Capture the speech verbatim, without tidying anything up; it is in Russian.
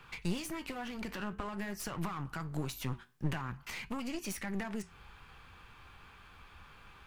Есть знаки уважения, которые полагаются вам, как гостю? Да. Вы удивитесь, когда вы